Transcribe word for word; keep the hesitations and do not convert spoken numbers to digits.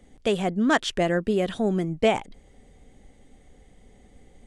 They had much better be at home in bed.